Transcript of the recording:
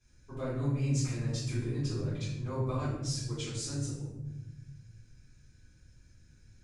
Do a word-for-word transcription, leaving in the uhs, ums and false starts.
For by no means can it through the intellect know bodies which are sensible.